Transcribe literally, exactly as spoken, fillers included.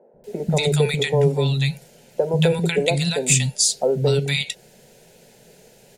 We committed to holding democratic elections, albeit